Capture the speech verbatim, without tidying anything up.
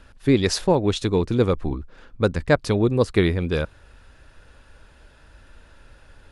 Phileas Fogg wished to go to Liverpool, but the captain would not carry him there.